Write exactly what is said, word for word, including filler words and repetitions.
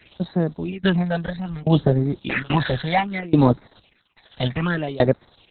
Pues, poquitos en la empresa me gusta, me gusta, si ya añadimos el tema de la I A, que